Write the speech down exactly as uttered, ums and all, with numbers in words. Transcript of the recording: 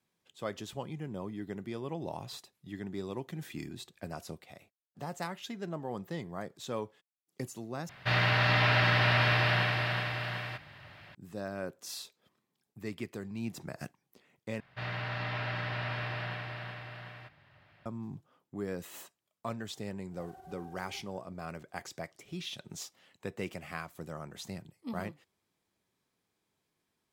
So I just want you to know you're going to be a little lost. You're going to be a little confused, and that's okay. That's actually the number one thing, right? So it's less that they get their needs met. And um, with understanding the the rational amount of expectations that they can have for their understanding, mm-hmm. right?